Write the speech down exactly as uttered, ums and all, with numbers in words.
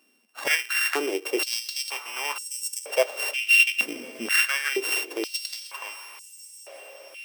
Located northeast of